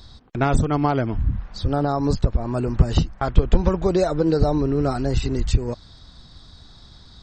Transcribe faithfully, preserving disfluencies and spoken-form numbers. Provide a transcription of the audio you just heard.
Na suna malamin. Sunana Mustapha Malumfashi. A to tun farko dai abin da za mu nuna nan shine cewa